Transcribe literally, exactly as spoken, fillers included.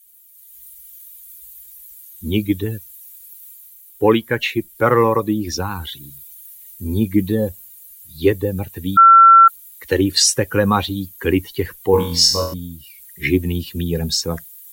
Nikde polikači perlorodých září, nikde jede mrtvý, který vztekle maří klid těch polí svatých, živných mírem svat.